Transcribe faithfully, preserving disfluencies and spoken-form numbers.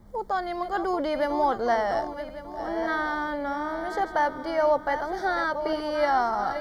พูดตอนนี้มันก็ดูดีไปหมดแหละนานนะไม่ใช่แป๊บเดียวไปตั้งห้าปีอะ